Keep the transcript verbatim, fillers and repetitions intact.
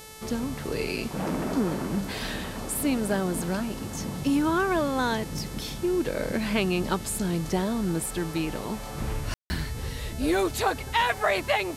Don't we? Hmm. Seems I was right. You are a lot cuter hanging upside down, Mister Beetle. You took everything